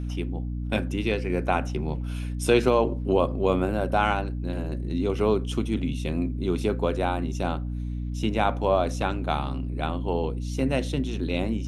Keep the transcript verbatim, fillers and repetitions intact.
题目，的确是个大题目。所以说我我们呢，当然，嗯、呃，有时候出去旅行，有些国家，你像新加坡、香港，然后现在甚至连一